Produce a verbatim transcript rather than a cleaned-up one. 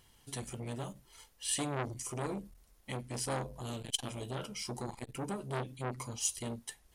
esta enfermedad, Sigmund Freud empezó a desarrollar su conjetura del inconsciente.